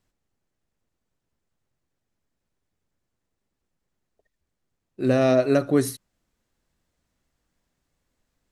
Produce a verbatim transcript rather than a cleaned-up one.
La, la cuestión